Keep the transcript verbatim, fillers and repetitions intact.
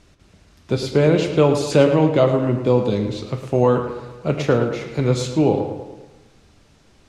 The Spanish built several government buildings, a fort, a church, and a school.